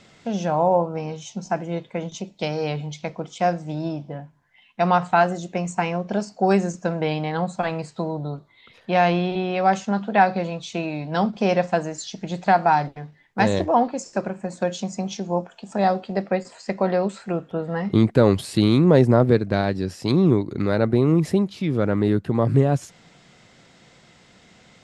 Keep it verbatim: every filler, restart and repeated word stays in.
é jovem, a gente não sabe direito o que a gente quer, a gente quer curtir a vida. É uma fase de pensar em outras coisas também, né? Não só em estudo. E aí eu acho natural que a gente não queira fazer esse tipo de trabalho. Mas que É. bom que esse seu professor te incentivou, porque foi algo que depois você colheu os frutos, né? Então, sim, mas na verdade, assim, o- não era bem um incentivo, era meio que uma ameaça